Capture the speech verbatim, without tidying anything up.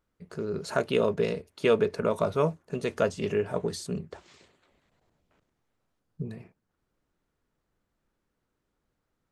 그 사기업에 기업에 들어가서 현재까지 일을 하고 있습니다. 네.